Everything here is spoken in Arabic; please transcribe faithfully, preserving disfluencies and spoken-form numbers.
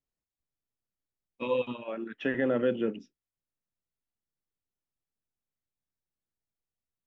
اه، التشيكن افنجرز.